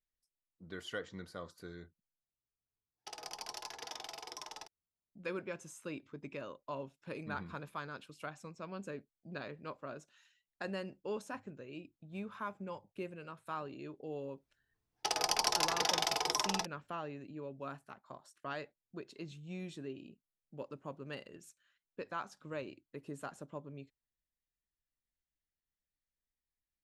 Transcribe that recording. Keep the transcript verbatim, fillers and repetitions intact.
they're stretching themselves to... They wouldn't be able to sleep with the guilt of putting that mm-hmm. kind of financial stress on someone. So no, not for us. And then, or secondly, you have not given enough value or allowed them to perceive enough value that you are worth that cost, right? Which is usually what the problem is. But that's great, because that's a problem you